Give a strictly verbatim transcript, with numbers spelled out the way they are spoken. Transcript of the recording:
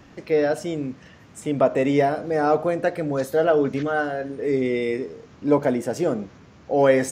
Se queda sin, sin batería. Me he dado cuenta que muestra la última eh, localización. O es